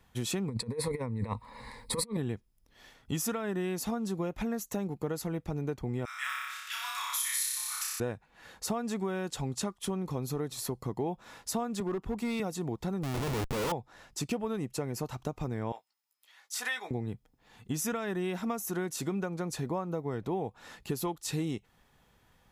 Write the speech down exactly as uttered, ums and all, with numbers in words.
주신 문자들 소개합니다. 조성일님, 이스라엘이 서한지구에 팔레스타인 국가를 설립하는 데 동의하면 네, 서한지구에 정착촌 건설을 지속하고 서한지구를 포기하지 못하는 이유는 뭘까요? 지켜보는 입장에서 답답하네요. 칠일공공님, 이스라엘이 하마스를 지금 당장 제거한다고 해도 계속 제이